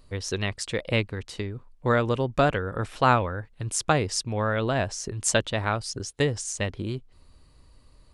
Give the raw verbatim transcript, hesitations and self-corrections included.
There's an extra egg or two, or a little butter or flour and spice more or less in such a house as this, said he.